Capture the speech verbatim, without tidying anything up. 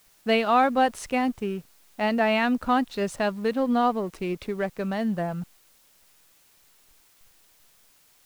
They are but scanty, and I am conscious have little novelty to recommend them.